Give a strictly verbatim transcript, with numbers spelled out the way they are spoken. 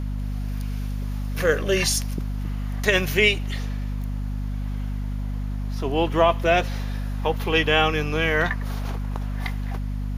for at least ten feet. So we'll drop that hopefully down in there.